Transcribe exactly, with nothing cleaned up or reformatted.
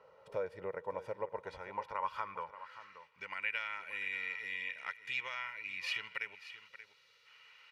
gusta decirlo y reconocerlo porque seguimos trabajando de manera eh, eh, activa y siempre